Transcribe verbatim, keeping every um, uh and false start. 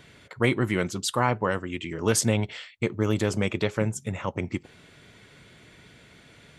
Rate, review, and subscribe wherever you do your listening. It really does make a difference in helping people.